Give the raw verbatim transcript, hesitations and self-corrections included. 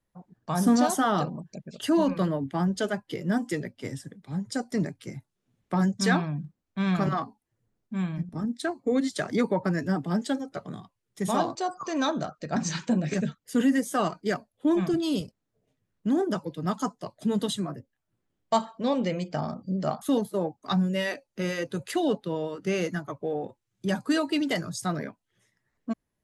そ番茶ってのさ、思ったけど。う京都ん。の番茶だっけなんて言うんだっけそれ、番茶って言うんだっけ番茶うん。うん。かな。え、うん。番茶ほうじ茶よくわかんない。な、番茶だったかなってさ、番茶ってなんだって感じだったんだいや、けど。それでさ、いや、うん。本当に飲んだことなかった。この年まで。あ、飲んでみたんだ。そうそう。あのね、えっと、京都で、なんかこう、厄除けみたいなのをしたのよ。